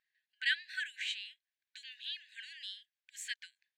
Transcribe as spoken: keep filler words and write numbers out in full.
ब्रह्मऋषी तुम्ही म्हणूनी पुसतो.